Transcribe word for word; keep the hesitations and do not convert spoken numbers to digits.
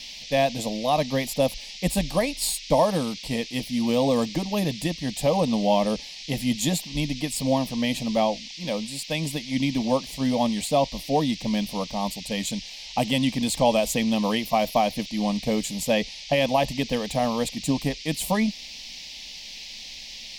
that. There's a lot of great stuff. It's a great starter kit, if you will, or a good way to dip your toe in the water if you just need to get some more information about, you know, just things that you need to work through on yourself before you come in for a consultation. Again, you can just call that same number, eight five five, five one, COACH, and say, hey, I'd like to get their Retirement Rescue Toolkit. It's free.